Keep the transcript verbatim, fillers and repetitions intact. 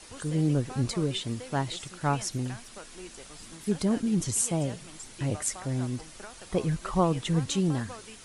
A gleam of intuition flashed across me. "You don't mean to say," I exclaimed, "that you're called Georgina?"